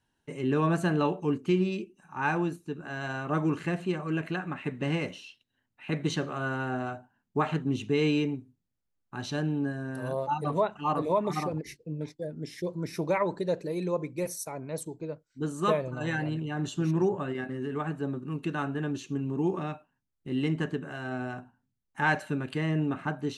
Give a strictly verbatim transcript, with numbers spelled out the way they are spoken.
اللي هو مثلا لو قلت لي عاوز تبقى رجل خافي اقول لك لا، ما احبهاش. ما احبش ابقى واحد مش باين، عشان آه، اه اللي اعرف هو اللي اعرف هو مش اعرف مش مش مش مش شجاع وكده، تلاقيه اللي هو بيتجسس على الناس وكده. بالظبط. فعلا اه يعني يعني. يعني مش من مش المروءه، يعني الواحد زي ما بنقول كده عندنا مش من المروءه اللي انت تبقى قاعد في مكان محدش